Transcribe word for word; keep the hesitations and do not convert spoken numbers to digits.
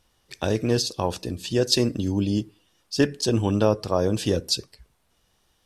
Ereignis auf den vierzehnten Juli siebzehnhundertdreiundvierzig.